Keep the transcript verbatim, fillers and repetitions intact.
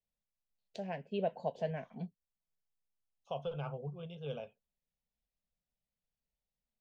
สถานที่แบบขอบสนามขอบสนามของคุณอุ้ยนี่คืออะไร